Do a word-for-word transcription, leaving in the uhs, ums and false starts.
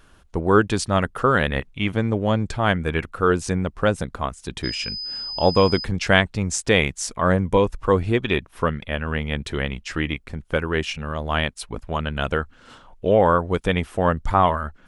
The word does not occur in it, even the one time that it occurs in the present Constitution, although the contracting states are in both prohibited from entering into any treaty, confederation, or alliance with one another, or with any foreign power,